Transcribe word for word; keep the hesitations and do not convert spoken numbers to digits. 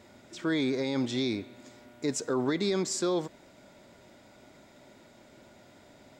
three A M G. It's iridium silver.